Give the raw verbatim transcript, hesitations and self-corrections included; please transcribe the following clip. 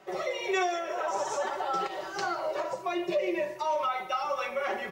Penis! That's my penis! Oh, my darling, where have you